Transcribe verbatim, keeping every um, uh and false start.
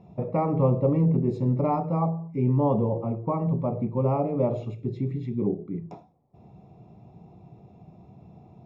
pertanto altamente decentrata e in modo alquanto particolare verso specifici gruppi.